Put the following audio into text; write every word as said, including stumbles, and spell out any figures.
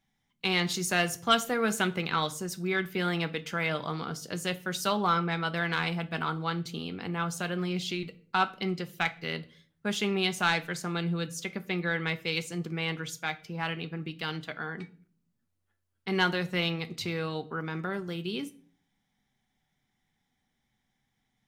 And she says, plus there was something else, this weird feeling of betrayal almost, as if for so long my mother and I had been on one team, and now suddenly she'd up and defected, pushing me aside for someone who would stick a finger in my face and demand respect he hadn't even begun to earn. Another thing to remember, ladies,